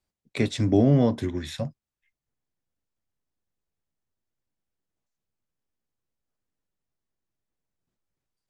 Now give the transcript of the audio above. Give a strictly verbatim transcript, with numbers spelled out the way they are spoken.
걔 지금 뭐뭐 들고 있어?